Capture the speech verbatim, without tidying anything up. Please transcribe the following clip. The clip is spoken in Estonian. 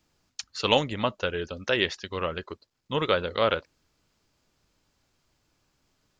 Salongi materjalid on täiesti korralikud - nurgad ja kaared.